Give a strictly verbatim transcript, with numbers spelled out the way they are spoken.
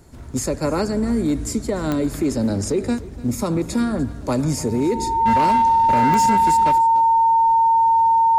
Isan-karazany a etsika ifezana an'izay ka ny fametrahany balizy rehetra mba raha misy ny fisokafa